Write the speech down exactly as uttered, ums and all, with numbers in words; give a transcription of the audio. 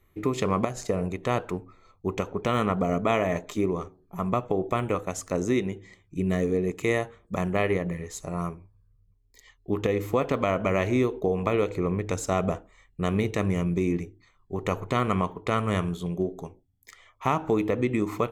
Kituo cha mabasi cha Rangi Tatu utakutana na barabara ya Kilwa ambapo upande wa kaskazini inayoelekea bandari ya Dar es Salaam. Utaifuata barabara hiyo kwa umbali wa kilomita saba na mita mia mbili. Utakutana na makutano ya mzunguko. Hapo itabidi ufuate